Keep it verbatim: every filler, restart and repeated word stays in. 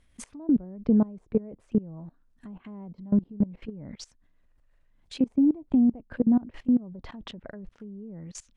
Slumbered in my spirit seal, I had no human fears. She seemed a thing that could not feel the touch of earthly years.